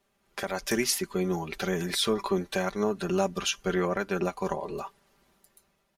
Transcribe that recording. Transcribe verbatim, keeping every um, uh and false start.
Caratteristico inoltre il solco interno del labbro superiore della corolla.